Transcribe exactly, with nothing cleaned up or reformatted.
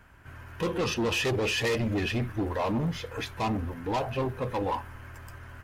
Totes les seves sèries i programes estan doblats al català.